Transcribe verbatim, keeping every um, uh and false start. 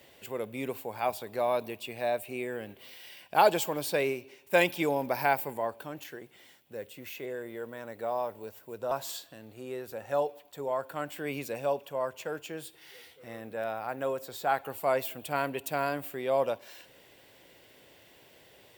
What a beautiful house of God that you have here. And I just want to say thank you on behalf of our country that you share your man of God with, with us. And he is a help to our country. He's a help to our churches. And uh, I know it's a sacrifice from time to time for y'all to